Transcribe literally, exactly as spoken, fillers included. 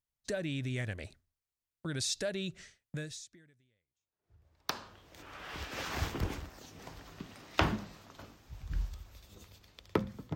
study the enemy. We're going to study the spirit of the